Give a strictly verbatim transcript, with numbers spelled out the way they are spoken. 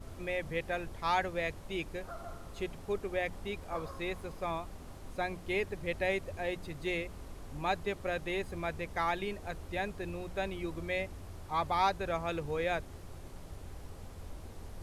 मे भेटल ठाढ़ व्यक्तिक छिटपुट व्यक्तिक अवशेषसँ सङ्केत भेटैत अछि जे मध्य प्रदेश मध्यकालीन अत्यन्त नूतन युगमे आबाद रहल होयत।